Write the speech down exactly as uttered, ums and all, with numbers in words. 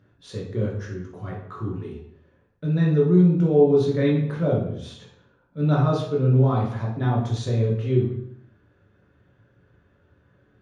said Gertrude quite coolly, and then the room door was again closed, and the husband and wife had now to say adieu.